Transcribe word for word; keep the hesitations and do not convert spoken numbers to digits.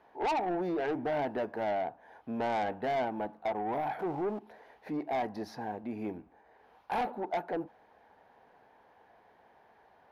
Uhwi ibadaka ma damat arwahuhum fi ajsadihim. Aku akan